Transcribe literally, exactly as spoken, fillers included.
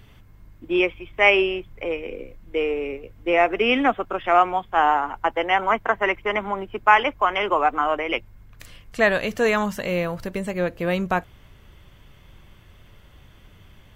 dieciséis eh, de, de abril nosotros ya vamos a, a tener nuestras elecciones municipales con el gobernador electo. Claro, esto, digamos, eh, ¿usted piensa que, que va a impactar